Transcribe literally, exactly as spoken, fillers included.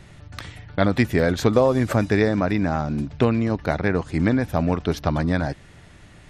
La noticia: el soldado de infantería de marina Antonio Carrero Jiménez ha muerto esta mañana